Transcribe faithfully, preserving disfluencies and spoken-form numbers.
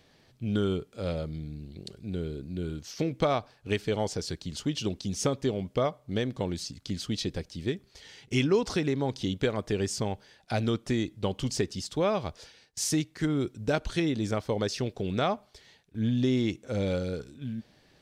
ne, euh, ne, ne font pas référence à ce kill switch, donc qui ne s'interrompent pas, même quand le kill switch est activé. Et l'autre élément qui est hyper intéressant à noter dans toute cette histoire, c'est que d'après les informations qu'on a, les, euh,